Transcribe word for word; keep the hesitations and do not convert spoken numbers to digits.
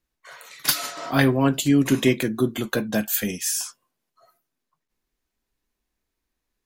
I want you to take a good look at that face.